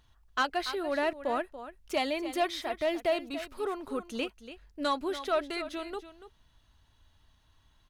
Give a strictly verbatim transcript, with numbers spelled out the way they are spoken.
আকাশে ওড়ার পর চ্যালেঞ্জার শাটলটায় বিস্ফোরণ ঘটলে নভশ্চরদের জন্য